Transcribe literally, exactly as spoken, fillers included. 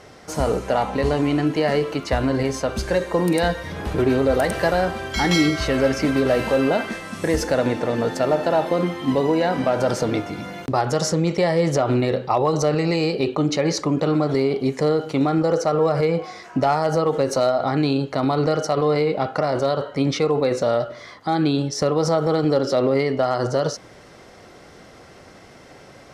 असाल तर आपल्याला विनंती आहे की चॅनल हे सबस्क्राइब करून घ्या, व्हिडिओला लाईक करा आणि शेजारची बेल आयकॉनला प्रेस करा मित्रांनो। चला तर आपण बघूया बाजार समिती। बाजार समिती आहे जामनेर। आवक झालेली आहे एकोणचाळीस क्विंटलमध्ये। इथं किमान दर चालू आहे दहा हजार रुपयाचा आणि कमाल दर चालू आहे अकरा हजार तीनशे रुपयाचा आणि सर्वसाधारण दर चालू आहे दहा हजार